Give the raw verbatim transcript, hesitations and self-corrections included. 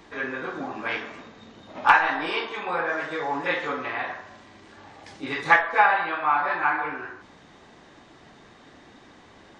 உண்மை. ஆனா நேற்று முதலமைச்சர் ஒன்றை சொன்னார், இது தற்காலிகமாக நாங்கள்